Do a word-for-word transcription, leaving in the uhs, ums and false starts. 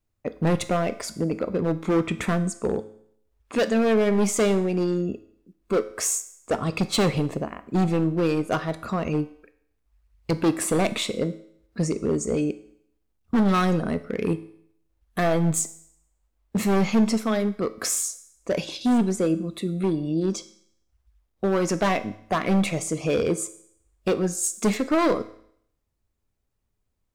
motorbikes, when they got a bit more broad to transport. But there were only so many books that I could show him for that, even with, I had quite a, a big selection, because it was a online library, and for him to find books that he was able to read, always about that interest of his, it was difficult.